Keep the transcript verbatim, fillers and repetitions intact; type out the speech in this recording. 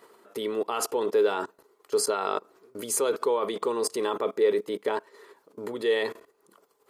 týmu, aspoň teda čo sa výsledkov a výkonnosti na papieri týka, bude